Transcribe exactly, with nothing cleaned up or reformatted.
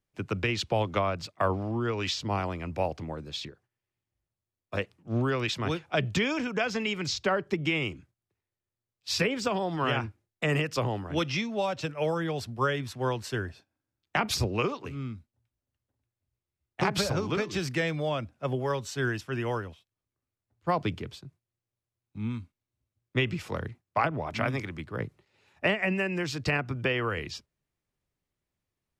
that the baseball gods are really smiling on Baltimore this year. Like, really smiling. What? A dude who doesn't even start the game saves a home run yeah. and hits a home run. Would you watch an Orioles-Braves World Series? Absolutely. Mm. Absolutely. Who pitches game one of a World Series for the Orioles? Probably Gibson. Mm. Maybe Flaherty. I'd watch. Mm. I think it'd be great. And, and then there's the Tampa Bay Rays.